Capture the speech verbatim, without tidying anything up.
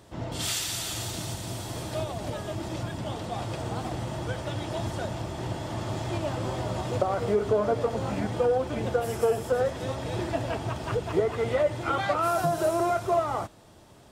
Tak, Jurko, hned to musíš vypnout, vítaný kousek. Jeď, jeď a páde do druhá kola.